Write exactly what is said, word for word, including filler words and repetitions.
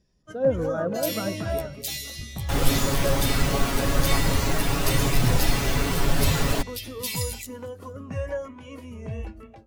So I'm right.